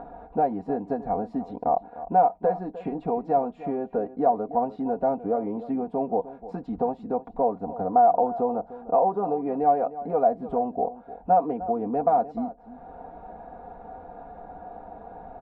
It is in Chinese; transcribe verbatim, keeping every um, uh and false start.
那也是很正常的事情啊。那但是全球这样缺的药的光烯呢，当然主要原因是因为中国自己东西都不够了，怎么可能卖到欧洲呢？那欧洲的原料要又来自中国，那美国也没有办法急。